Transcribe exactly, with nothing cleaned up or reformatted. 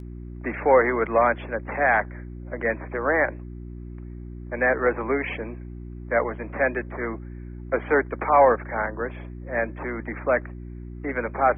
before he would launch an attack against Iran. And that resolution that was intended to assert the power of Congress and to deflect even a possibility